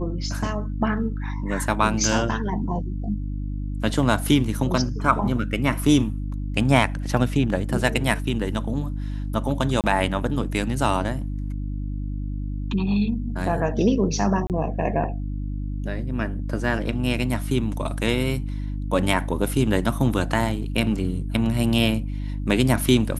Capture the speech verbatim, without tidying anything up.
Sao Băng. Rồi Sao Băng Sao Băng là bài gì ta? Nói chung là phim thì không Ngôi quan Sao trọng, Băng. nhưng mà cái nhạc phim, cái nhạc ở trong cái phim đấy, thật ra cái nhạc phim đấy nó cũng nó cũng có nhiều bài nó vẫn nổi tiếng đến giờ đấy. À, rồi Đấy. rồi chị biết Quần Sao Băng rồi, rồi rồi. Đấy, nhưng mà thật ra là em nghe cái nhạc phim của cái của nhạc của cái phim đấy nó không vừa tai. Em thì em hay nghe mấy cái nhạc phim kiểu